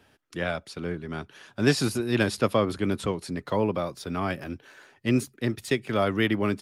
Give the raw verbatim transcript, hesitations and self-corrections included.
Yeah, absolutely, man. And this is, you know, stuff I was going to talk to Nicole about tonight. And in in particular, I really wanted